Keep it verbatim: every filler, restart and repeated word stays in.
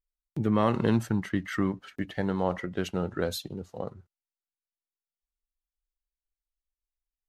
The mountain infantry troops retain a more traditional dress uniform.